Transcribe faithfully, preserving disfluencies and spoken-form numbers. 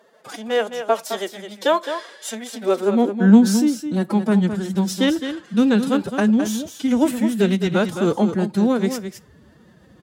primaire du Parti républicain, celui qui doit vraiment lancer la campagne présidentielle, Donald Trump annonce qu'il refuse d'aller débattre en plateau avec